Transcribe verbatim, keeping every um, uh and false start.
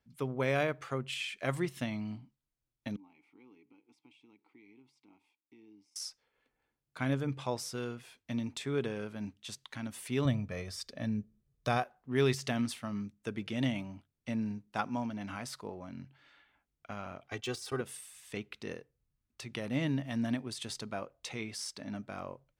the way I approach everything in life, really, but especially like creative stuff, is kind of impulsive and intuitive and just kind of feeling based. And that really stems from the beginning in that moment in high school when uh, I just sort of faked it to get in. And then it was just about taste and about